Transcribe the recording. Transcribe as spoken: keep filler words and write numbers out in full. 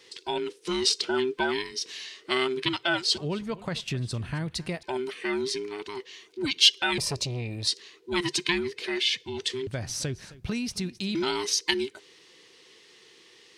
on First Time Buyers. Um, we're going to answer all of your questions on how to get on the housing ladder, which answer to use, whether to go with cash or to invest. So please do email us any